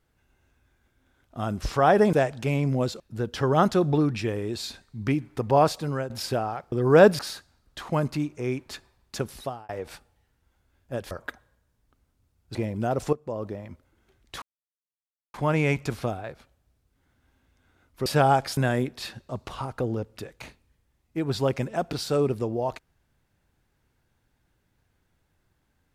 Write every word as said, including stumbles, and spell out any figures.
On Friday, that game was the Toronto Blue Jays beat the Boston Red Sox. The Reds twenty-eight to five at Park. Game, not a football game. twenty-eight to five. For Sox night, apocalyptic. It was like an episode of The Walking